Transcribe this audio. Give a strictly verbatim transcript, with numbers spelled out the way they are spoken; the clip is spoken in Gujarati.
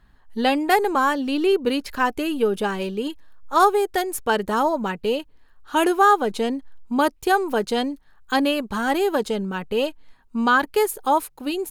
લંડનમાં લિલી બ્રિજ ખાતે યોજાયેલી અવેતન સ્પર્ધાઓ માટે હળવા વજન, મધ્યમ વજન અને ભારે વજન માટે માર્કેસ્સ ઓફ ક્વીન્સ